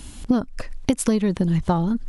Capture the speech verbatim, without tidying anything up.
Look, it's later than I thought.